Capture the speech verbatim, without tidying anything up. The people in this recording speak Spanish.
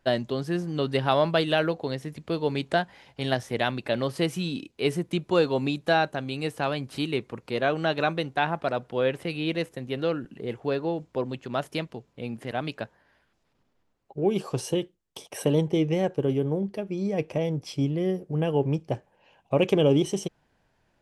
Entonces nos dejaban bailarlo con ese tipo de gomita en la cerámica. No sé si ese tipo de gomita también estaba en Chile, porque era una gran ventaja para poder seguir extendiendo el el juego por mucho más tiempo en cerámica. Uy, José, qué excelente idea, pero yo nunca vi acá en Chile una gomita. Ahora que me lo dices,